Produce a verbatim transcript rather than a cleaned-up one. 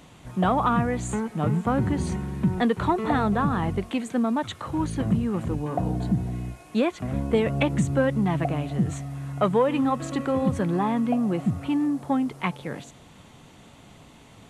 No iris, no focus, and a compound eye that gives them a much coarser view of the world. Yet they're expert navigators, avoiding obstacles and landing with pinpoint accuracy.